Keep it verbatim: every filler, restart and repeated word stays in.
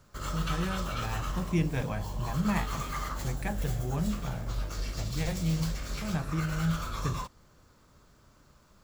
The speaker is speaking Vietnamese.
Tôi thấy á, gọi là có phim về gọi ngắn mạng về các tình huống và cảm giác như nó là phim tình